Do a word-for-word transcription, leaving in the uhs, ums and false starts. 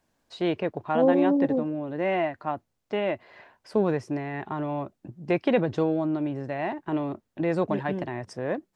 し、結構体に合ってるとおー、思うので、買って、そうですね、あの、できれば常温の水で、あの、冷蔵庫に入ってうんうん。ないやつ。